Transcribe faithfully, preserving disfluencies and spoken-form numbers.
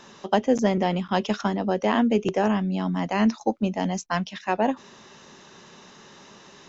اوقات زندانیها که خانوادهام به دیدارم میآمدند خوب میدانستم که خبر